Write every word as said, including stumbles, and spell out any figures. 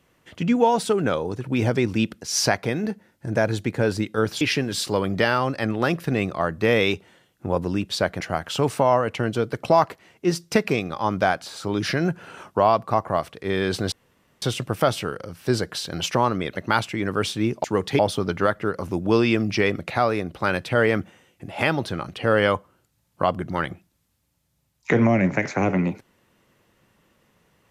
Did you also know that we have a leap second? And that is because the Earth's station is slowing down and lengthening our day. And while the leap second tracks so far, it turns out the clock is ticking on that solution. Rob Cockcroft is an assistant professor of physics and astronomy at McMaster University, also the director of the William J. McCallion Planetarium in Hamilton, Ontario. Rob, good morning. Good morning. Thanks for having me.